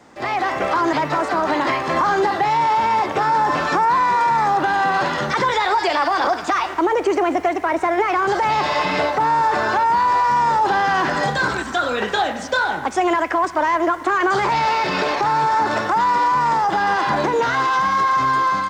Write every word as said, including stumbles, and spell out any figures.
On the bedpost over, on the bedpost over. I told you that I love you and I want to hold you tight. On Monday, Tuesday, Wednesday, Thursday, Friday, Saturday night, on the bedpost over. It's done, it's done already, done, it's done. I'd sing another chorus, but I haven't got time on the head.